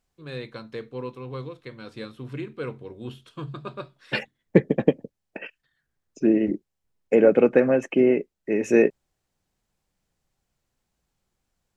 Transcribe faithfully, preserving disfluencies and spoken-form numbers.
Me decanté por otros juegos que me hacían sufrir, pero por gusto. Sí, el otro tema es que ese,